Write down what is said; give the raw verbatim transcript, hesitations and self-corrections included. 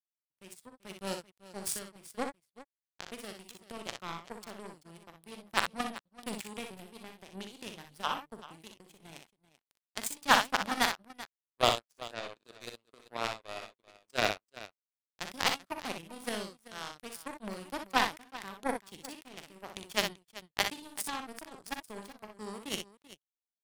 Facebook Paper, hồ sơ Facebook. À, bây giờ thì chúng tôi đã có cuộc trao đổi với phóng viên Phạm Huân, thường trú Đại sứ quán Việt Nam tại Mỹ để làm rõ cùng quý vị câu chuyện này. À, xin chào anh Phạm Huân ạ. Vâng, chào biên tập viên Phương Hoa và giả. À, thưa anh, không phải đến bây giờ à, Facebook mới vấp phải các cáo buộc chỉ trích hay là kêu gọi điều trần. À, thế nhưng so với các vụ rắc rối trong quá khứ thì